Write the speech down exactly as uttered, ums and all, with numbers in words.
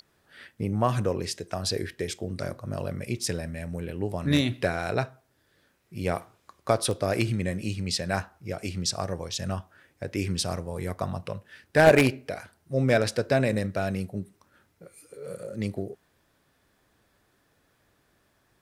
niin mahdollistetaan se yhteiskunta, joka me olemme itsellemme ja muille luvanneet niin. täällä. Ja katsotaan ihminen ihmisenä ja ihmisarvoisena, ja että ihmisarvo on jakamaton. Tämä riittää. Mun mielestä tän enempää niin kuin, niin kuin